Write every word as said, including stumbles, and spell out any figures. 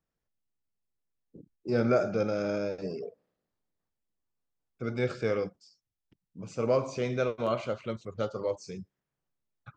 يا لا ده انا. طب اديني اختيارات. بس اربعة وتسعين ده انا ما اعرفش افلام في بتاعت اربعة وتسعين.